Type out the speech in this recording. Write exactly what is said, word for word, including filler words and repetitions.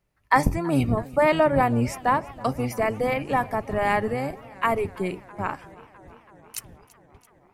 Asimismo, fue el organista oficial de la catedral de Arequipa.